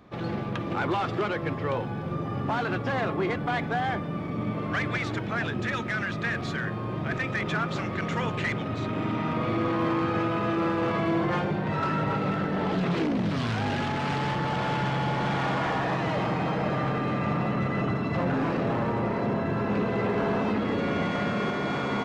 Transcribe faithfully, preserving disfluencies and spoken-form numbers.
I've lost rudder control. Pilot to tail, we hit back there? Right waist to pilot. Tail gunner's dead, sir. I think they chopped some control cables.